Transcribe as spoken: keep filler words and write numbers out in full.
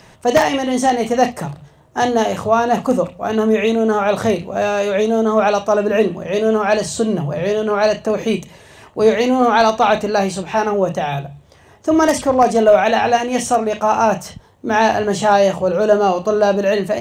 فدائما الإنسان يتذكر أن إخوانه كثر وأنهم يعينونه على الخير ويعينونه على طلب العلم ويعينونه على السنة ويعينونه على التوحيد ويعينونه على طاعة الله سبحانه وتعالى. ثم نشكر الله جل وعلا على أن يسر لقاءات مع المشايخ والعلماء وطلاب العلم.